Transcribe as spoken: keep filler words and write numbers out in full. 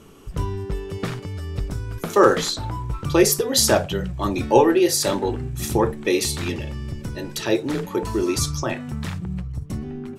First, place the receptor on the already assembled fork-based unit and tighten the quick-release clamp.